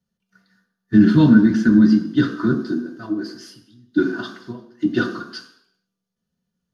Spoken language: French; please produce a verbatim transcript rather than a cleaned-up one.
Elle forme avec sa voisine Bircote la paroisse civile de Hartford et Bircote.